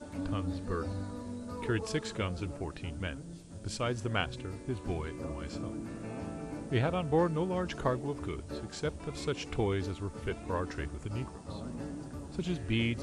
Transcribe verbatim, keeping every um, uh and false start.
Tung's burden carried six guns and fourteen men, besides the master, his boy, and myself. We had on board no large cargo of goods, except of such toys as were fit for our trade with the negroes, such as beads,